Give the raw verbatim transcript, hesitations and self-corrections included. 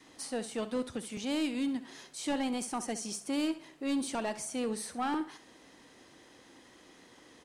sur d'autres sujets, une sur les naissances assistées, une sur l'accès aux soins.